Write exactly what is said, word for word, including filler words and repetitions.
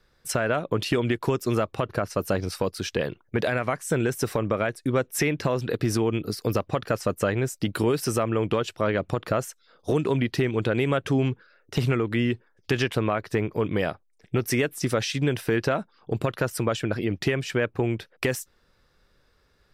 Insider und hier, um dir kurz unser Podcast-Verzeichnis vorzustellen. Mit einer wachsenden Liste von bereits über zehntausend Episoden ist unser Podcast-Verzeichnis die größte Sammlung deutschsprachiger Podcasts rund um die Themen Unternehmertum, Technologie, Digital Marketing und mehr. Nutze jetzt die verschiedenen Filter, um Podcasts zum Beispiel nach ihrem Themenschwerpunkt, Gästen